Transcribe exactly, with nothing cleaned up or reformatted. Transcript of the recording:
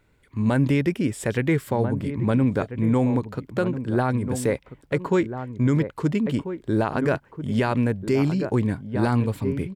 ꯃꯟꯗꯦꯗꯒꯤ ꯁꯦꯇꯔꯗꯦ ꯐꯥꯎꯕꯒꯤ ꯃꯅꯨꯡꯗ ꯅꯣꯡꯃꯈꯛꯇꯪ ꯂꯥꯡꯉꯤꯕꯁꯦ ꯑꯩꯈꯣꯏ ꯅꯨꯃꯤꯠ ꯈꯨꯗꯤꯡꯒꯤ ꯂꯥꯛꯑꯒ ꯌꯥꯝꯅ ꯗꯦꯂꯤ ꯑꯣꯏꯅ ꯂꯥꯡꯕ ꯐꯪꯗꯦ꯫